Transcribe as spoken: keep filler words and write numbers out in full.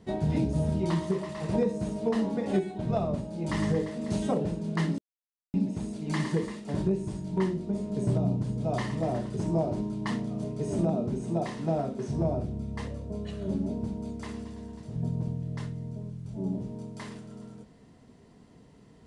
Peace music, this movement is love music. So peace music, and this movement is love, love, love, it's love. It's love, it's love, love, it's love.